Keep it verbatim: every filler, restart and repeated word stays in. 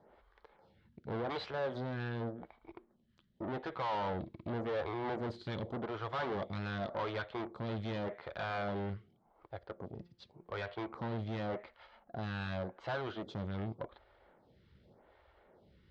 Ja myślę, że nie tylko mówię, mówiąc tutaj o podróżowaniu, ale o jakimkolwiek, jak to powiedzieć, o jakimkolwiek celu życiowym,